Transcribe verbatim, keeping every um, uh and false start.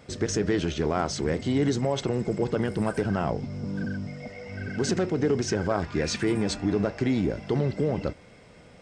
As percevejas de laço é que eles mostram um comportamento maternal. Você vai poder observar que as fêmeas cuidam da cria, tomam conta,